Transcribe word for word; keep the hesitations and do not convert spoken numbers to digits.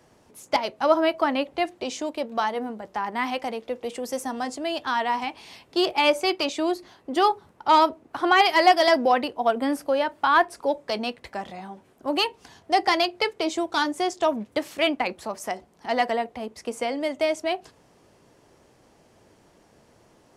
Type. अब हमें connective tissue के बारे में बताना है। कनेक्टिव टिश्यू से समझ में ही आ रहा है कि ऐसे टिश्यूज़ जो आ, हमारे अलग अलग बॉडी ऑर्गन्स को या पार्ट्स को कनेक्ट कर रहे हों। Okay, the connective tissue consist of different types of cell. अलग अलग टाइप्स के सेल मिलते हैं इसमें।